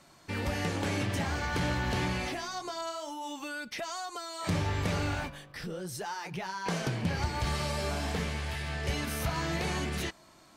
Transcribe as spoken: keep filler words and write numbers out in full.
When we die, come over, come over, 'cause I gotta know.